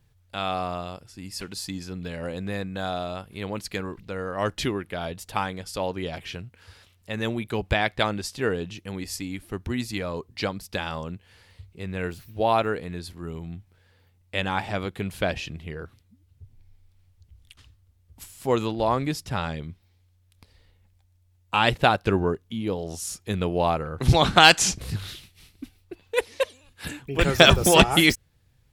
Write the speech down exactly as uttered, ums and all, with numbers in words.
Uh, so he sort of sees them there. And then, uh, you know, once again, there are tour guides tying us to all the action. And then we go back down to steerage, and we see Fabrizio jumps down, and there's water in his room. And I have a confession here. For the longest time, I thought there were eels in the water. What? Because of the socks?